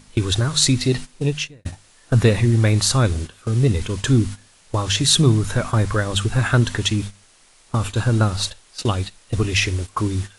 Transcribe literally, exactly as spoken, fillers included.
He was now seated in a chair, and there he remained silent for a minute or two, while she smoothed her eyebrows with her handkerchief, after her last slight ebullition of grief.